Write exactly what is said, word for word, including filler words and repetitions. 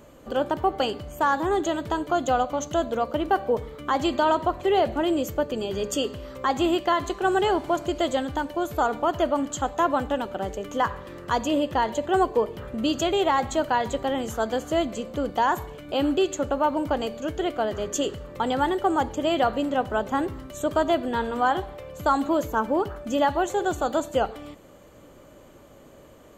रुद्रताप पर साधारण जनता जलकष्ट दूर करने को आज दल पक्षर एभली निष्पत्ति नियाଯାଇଛି। आज यह कार्यक्रम में उपस्थित जनता को सरबत एवं छता बंटन करा जायतिला। आज यह कार्यक्रम को बीजेडी राज्य कार्यकारिणी सदस्य जीतू दास एमडी छोटबाबू नेतृत्व में करा जायछि। अन्यमानक मध्यरे रवींद्र प्रधान, सुखदेव ननवार, शंभु साहू, जिला परिषद सदस्य